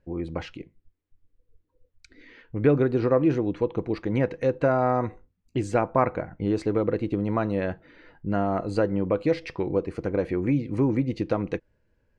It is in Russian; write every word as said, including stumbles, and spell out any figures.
из башки. В Белгороде журавли живут, фотка Пушка. Нет, это из зоопарка. И если вы обратите внимание на заднюю бакешечку в этой фотографии, вы увидите там